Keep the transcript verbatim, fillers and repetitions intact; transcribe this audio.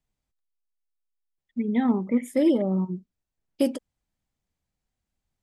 Ay, no, qué feo. ¿Qué t-